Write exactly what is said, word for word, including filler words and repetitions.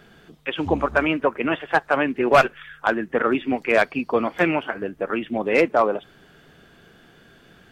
Es un comportamiento que no es exactamente igual al del terrorismo que aquí conocemos, al del terrorismo de ETA o de las